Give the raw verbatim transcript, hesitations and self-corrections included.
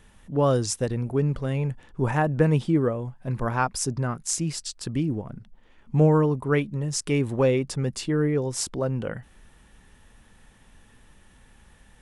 was that in Gwynplaine, who had been a hero, and perhaps had not ceased to be one, moral greatness gave way to material splendor.